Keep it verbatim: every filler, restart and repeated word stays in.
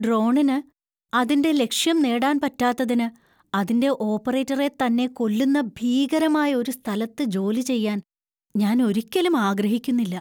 ഡ്രോണിന് അതിന്റെ ലക്ഷ്യം നേടാൻ പറ്റാത്തതിന് അതിന്റെ ഓപ്പറേറ്ററെ തന്നെ കൊല്ലുന്ന ഭീകരമായ ഒരു സ്ഥലത്ത് ജോലി ചെയ്യാൻ ഞാൻ ഒരിക്കലും ആഗ്രഹിക്കുന്നില്ല.